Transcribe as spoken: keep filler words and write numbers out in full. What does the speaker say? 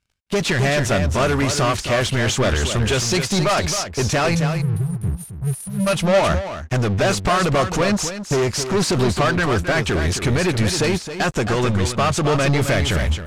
Get your hands on buttery soft cashmere sweaters from just sixty bucks. Italian, much more. And the best part about Quince, they exclusively partner with factories committed to safe, ethical, and responsible manufacturing.